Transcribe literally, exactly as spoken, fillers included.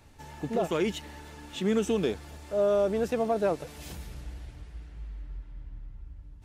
Cu plusul da. aici și minusul unde e? Uh, minusul e pe partea altă.